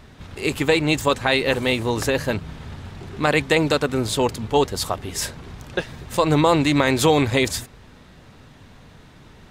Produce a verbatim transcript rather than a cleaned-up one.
Ik weet niet wat hij ermee wil zeggen, maar ik denk dat het een soort boodschap is. Van de man die mijn zoon heeft